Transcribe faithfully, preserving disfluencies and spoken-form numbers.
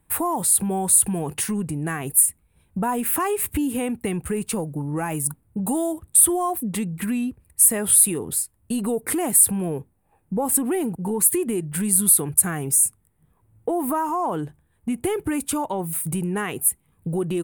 fall small small through the night. By five p m temperature go rise go twelve degree Celsius. E go clear small, but rain go still dey drizzle sometimes. Overall, the temperature of the night go dey